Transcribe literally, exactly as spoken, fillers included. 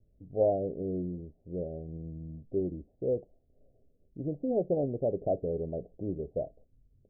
y is um, thirty-six. You can see how someone without a calculator might screw this up.